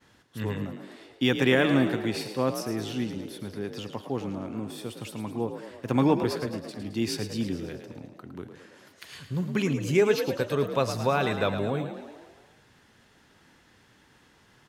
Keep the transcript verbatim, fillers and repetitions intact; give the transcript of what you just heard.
Сложно. Mm-hmm. И это реальная как бы ситуация из жизни. В смысле, это же похоже на ну, все, что, что могло... Это могло происходить. Людей садили за это. Ну, как бы. ну блин, девочку, которую позвали домой...